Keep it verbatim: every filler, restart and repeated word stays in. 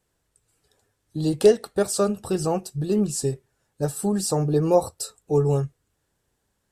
Les quelques personnes présentes blêmissaient, la foule semblait morte au loin.